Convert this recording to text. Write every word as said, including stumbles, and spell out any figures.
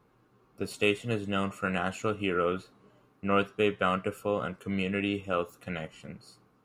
The station is known for Natural Heroes, North Bay Bountiful and Community Health Connections.